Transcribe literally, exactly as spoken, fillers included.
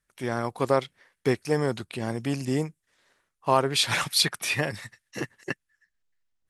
Yani o kadar beklemiyorduk yani bildiğin harbi şarap çıktı yani.